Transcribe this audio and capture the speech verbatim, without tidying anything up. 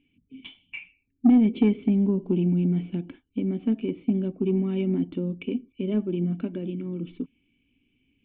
Mmere ki esinga okulimwa e Masaka? E Masaka esinga kulimwayo matooke era buli maka galina olusuku.